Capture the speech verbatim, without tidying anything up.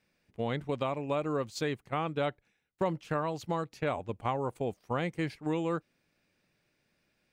point without a letter of safe conduct from Charles Martel, the powerful Frankish ruler